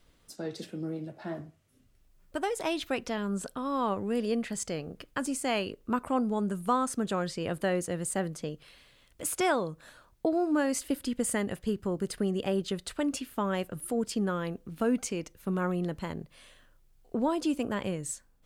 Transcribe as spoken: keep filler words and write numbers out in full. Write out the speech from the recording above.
voted for Marine Le Pen. But those age breakdowns are really interesting. As you say, Macron won the vast majority of those over seventy. But still, almost fifty percent of people between the age of twenty-five and forty-nine voted for Marine Le Pen. Why do you think that is?